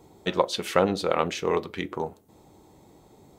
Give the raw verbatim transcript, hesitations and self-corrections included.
Made lots of friends there, I'm sure other people